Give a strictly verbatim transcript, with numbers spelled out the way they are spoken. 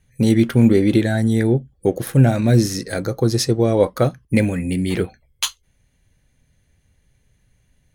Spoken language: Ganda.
n'ebitundu ebiriraanyeewo okufuna amazzi agakozesebwa awaka ne mu nnimiro.